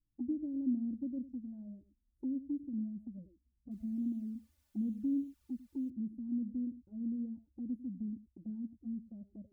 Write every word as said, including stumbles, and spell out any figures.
ആദ്യകാല മാർഗദർശികളായ സൂഫി സന്യാസികൾ പ്രധാനമായും മുദ്ദീൻ, ചിശ്തി, നിസാമുദ്ദീൻ, ഔലിയ, Fariduddin, Gauss E Schafer